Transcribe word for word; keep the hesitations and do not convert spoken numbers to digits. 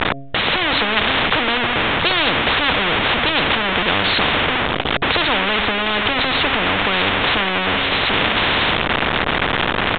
下属可能一四五比以上比较少，这种类型的话，电视剧可能会分一些。